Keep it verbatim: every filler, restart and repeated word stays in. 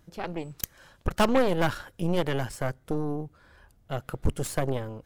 Encik Amrin? Pertama ialah ini adalah satu uh, keputusan yang